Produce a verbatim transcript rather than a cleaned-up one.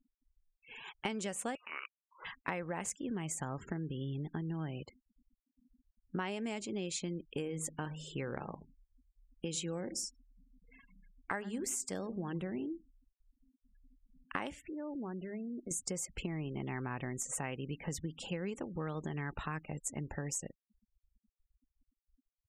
And just like that, I rescue myself from being annoyed. My imagination is a hero. Is yours? Are you still wondering? I feel wondering is disappearing in our modern society because we carry the world in our pockets and purses.